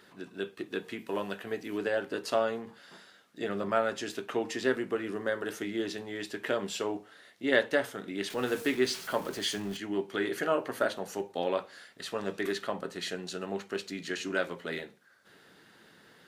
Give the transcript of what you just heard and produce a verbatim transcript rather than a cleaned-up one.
The, the, the people on the committee were there at the time, you know, the managers, the coaches, everybody remembered it for years and years to come. So, yeah, definitely, it's one of the biggest competitions you will play. If you're not a professional footballer, it's one of the biggest competitions and the most prestigious you'll ever play in.